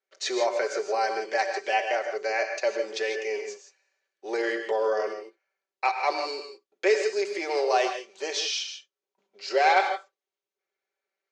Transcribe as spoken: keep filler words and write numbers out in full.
two offensive linemen back to back after that, Tevin Jenkins, Larry Borom. I, I'm basically feeling like this draft